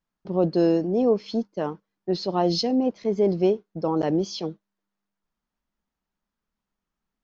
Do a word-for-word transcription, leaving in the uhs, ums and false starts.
Le nombre de néophytes ne sera jamais très élevé dans la mission.